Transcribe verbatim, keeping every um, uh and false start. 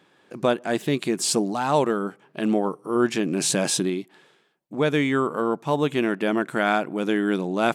but I think it's a louder and more urgent necessity. Whether you're a Republican or Democrat, whether you're the left